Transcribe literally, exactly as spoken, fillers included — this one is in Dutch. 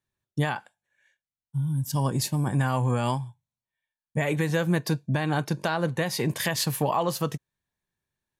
Ja, oh, het zal wel iets van mij... Nou, wel. Ja, ik ben zelf met to- bijna een totale desinteresse voor alles wat ik